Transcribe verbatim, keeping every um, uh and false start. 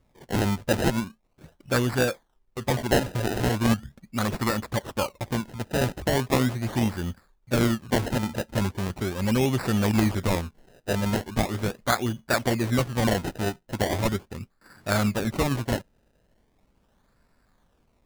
and um, there was a, a buzz with it, managed to get into top spot. I think the first five goals of the season, they hadn't kept anything at all, and then all of a sudden they lose it on, and then that was it. That was that gave us nothing on over to, to get ahead of them. Um, but in terms of that,